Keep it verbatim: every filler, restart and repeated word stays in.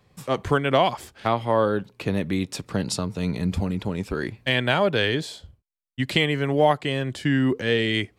uh, printed off. How hard can it be to print something in twenty twenty-three? And nowadays, you can't even walk into a